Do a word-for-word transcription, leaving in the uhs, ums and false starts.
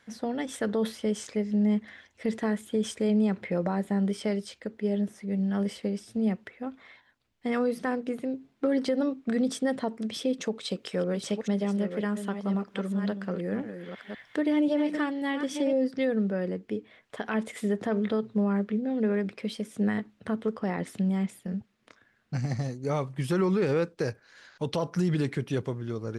Sonra işte dosya işlerini, kırtasiye işlerini yapıyor. Bazen dışarı çıkıp yarınsı günün alışverişini yapıyor. Hani o yüzden bizim böyle canım gün içinde tatlı bir şey çok çekiyor. Böyle çekmecemde falan saklamak durumunda kalıyorum. Böyle hani yemekhanelerde şeyi özlüyorum böyle bir ta- artık sizde tabldot mu var bilmiyorum da böyle bir köşesine tatlı koyarsın yersin. Ya güzel oluyor evet de o tatlıyı bile kötü yapabiliyorlar